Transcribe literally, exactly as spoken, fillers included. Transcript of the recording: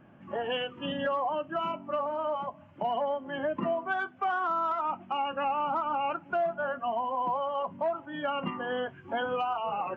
Dios yo prometo de pagarte de no olvidarte en la